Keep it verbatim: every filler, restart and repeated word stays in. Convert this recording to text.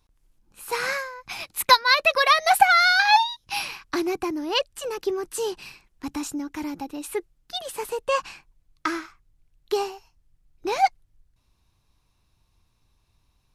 さあ、捕まえてごらんなさい。あなたのエッチな気持ち、私の体ですっきりさせてあげる。